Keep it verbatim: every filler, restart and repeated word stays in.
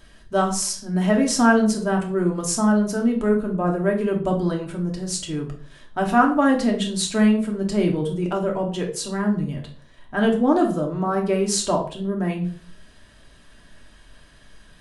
Thus, in the heavy silence of that room, a silence only broken by the regular bubbling from the test tube, I found my attention straying from the table to the other objects surrounding it, and at one of them my gaze stopped and remained